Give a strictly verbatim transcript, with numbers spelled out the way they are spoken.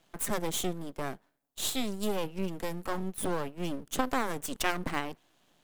测的是你的事业运跟工作运，抽到了几张牌，